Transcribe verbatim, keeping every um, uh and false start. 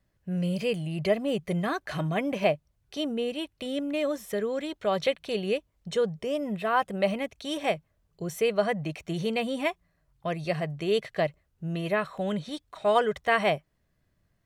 मेरे लीडर में इतना घमंड है कि मेरी टीम ने उस ज़रूरी प्रोजेक्ट के लिए जो दिन रात मेहनत की है, उसे वह दिखती ही नहीं है और यह देख कर मेरा ख़ून ही खौल उठता है।